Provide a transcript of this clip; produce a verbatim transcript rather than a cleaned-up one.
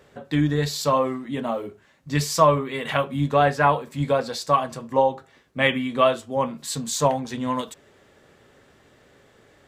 do this so, you know, just so it help you guys out. If you guys are starting to vlog, maybe you guys want some songs and you're not